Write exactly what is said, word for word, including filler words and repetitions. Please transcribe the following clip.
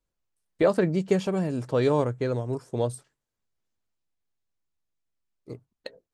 في قطر جديد كده شبه الطياره كده معمول في مصر.